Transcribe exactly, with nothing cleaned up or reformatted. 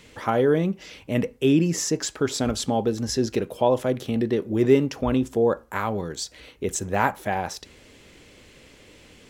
hiring, and eighty-six percent of small businesses get a qualified candidate within twenty-four hours. It's that fast.